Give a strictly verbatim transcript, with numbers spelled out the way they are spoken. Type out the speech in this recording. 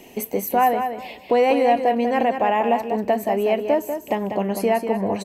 esté suave. Puede ayudar también a reparar las puntas abiertas, tan conocida como